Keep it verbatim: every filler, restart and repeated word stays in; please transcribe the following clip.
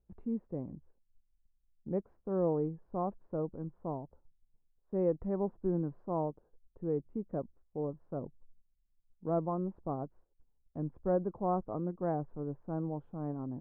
Tea stains. Mix thoroughly soft soap and salt. Say a tablespoon of salt to a teacupful of soap. Rub on the spots, and spread the cloth on the grass where the sun will shine on it.